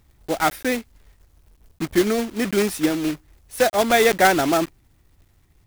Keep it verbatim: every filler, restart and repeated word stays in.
wɔ afe mpenu ne dunsia mu sɛ ɔmmɛyɛ Ghana man